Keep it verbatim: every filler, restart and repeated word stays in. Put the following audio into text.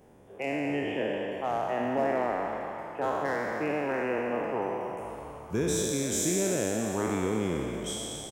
Ammunition, uh, and light arms. John Perry, C N N Radio Local. This is C N N Radio News.